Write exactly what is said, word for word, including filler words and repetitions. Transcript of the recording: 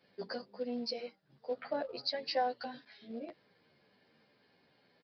Vuga kuri njye, kuko icyo nshaka ni